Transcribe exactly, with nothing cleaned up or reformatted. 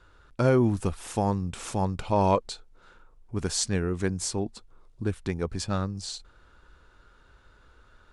Oh, the fond, fond heart! With a sneer of insult, lifting up his hands.